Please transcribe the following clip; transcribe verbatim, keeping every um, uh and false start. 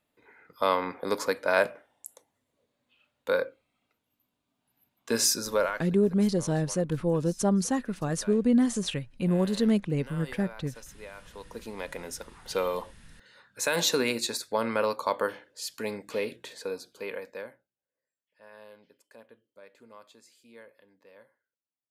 Um, it looks like that, but this is what I do admit, as I have said before, that some sacrifice will be necessary in order to make labor attractive. Access to the actual clicking mechanism. So essentially, it's just one metal copper spring plate. So there's a plate right there, and it's connected by two notches here and there.